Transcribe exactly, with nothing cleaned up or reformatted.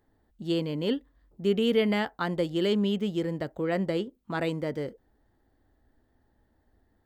ஏனெனில், திடீரென அந்த இலைமீது இருந்த குழந்தை, மறைந்தது.